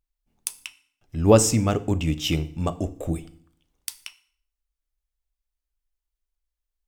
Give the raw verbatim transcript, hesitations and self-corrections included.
Lwasi mar odiochieng' ma okwe.